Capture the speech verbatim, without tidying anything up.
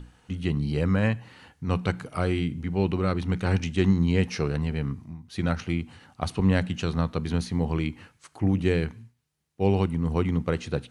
deň jeme, no tak aj by bolo dobré, aby sme každý deň niečo, ja neviem, si našli aspoň nejaký čas na to, aby sme si mohli v kľude pol hodinu, hodinu prečítať